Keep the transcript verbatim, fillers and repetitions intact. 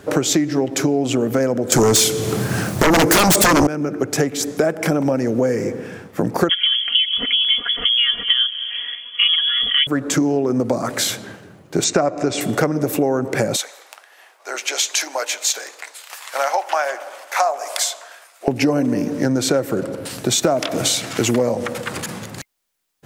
procedural tools are available to us. But when it comes to an amendment that takes that kind of money away from critical every tool in the box to stop this from coming to the floor and passing, there's just too much at stake. And I hope my colleagues will join me in this effort to stop this as well.